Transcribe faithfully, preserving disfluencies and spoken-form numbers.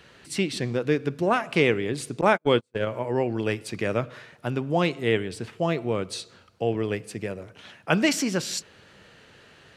teaching that the, the black areas, the black words there are all relate together, and the white areas, the white words all relate together. And this is a